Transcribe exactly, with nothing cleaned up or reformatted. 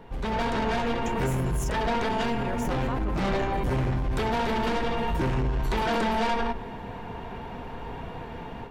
Instead of beating yourself up about it.